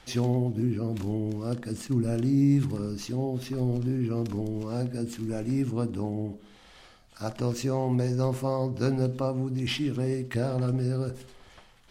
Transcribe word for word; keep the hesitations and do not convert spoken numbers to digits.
Sion du jambon, un quatre sous la livre, sion, sion du jambon, un quatre sous la livre donc. Attention mes enfants de ne pas vous déchirer, car la mère